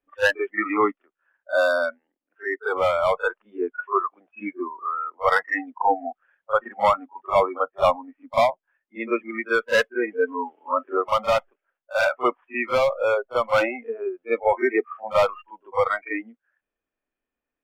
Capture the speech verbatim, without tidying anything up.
em dois mil e oito, uh, foi pela autarquia que foi reconhecido uh, o Barranquinho como Património Cultural e Material Municipal, e em dois mil e dezassete, ainda no, no anterior mandato, uh, foi possível uh, também uh, desenvolver e aprofundar o estudo do Barranquinho